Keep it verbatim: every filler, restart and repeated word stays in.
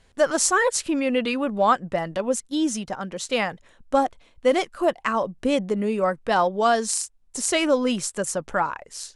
That the science community would want Benda was easy to understand, but that it could outbid the New York Bell was, to say the least, a surprise.